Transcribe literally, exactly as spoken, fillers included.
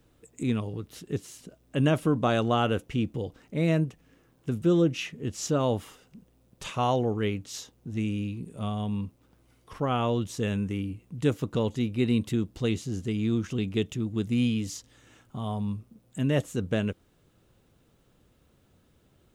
you know, it's it's an effort by a lot of people, and the village itself tolerates the um, crowds and the difficulty getting to places they usually get to with ease, um, and that's the benefit.